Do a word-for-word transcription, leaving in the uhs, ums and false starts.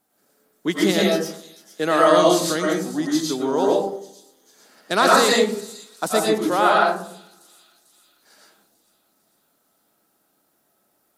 We can't, in our own strength, reach the world. And I think, I think we've tried.